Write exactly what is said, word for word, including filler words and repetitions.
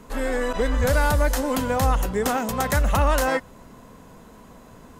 من غير ما اكون لوحدي مهما كان حواليا.